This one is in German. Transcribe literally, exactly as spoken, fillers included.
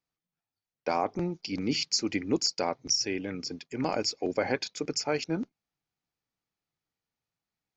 Daten, die nicht zu den Nutzdaten zählen, sind immer als Overhead zu bezeichnen.